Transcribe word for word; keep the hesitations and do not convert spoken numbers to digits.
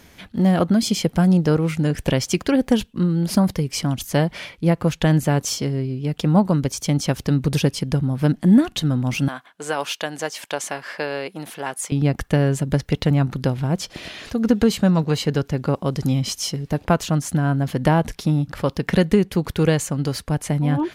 odnosi się pani do różnych treści, które też są w tej książce. Jak oszczędzać, jakie mogą być cięcia w tym budżecie domowym, na czym można zaoszczędzać w czasach inflacji, jak te zabezpieczenia budować. To gdybyśmy mogły się do tego odnieść, tak patrząc na, na wydatki, kwoty kredytu, które są do spłacenia.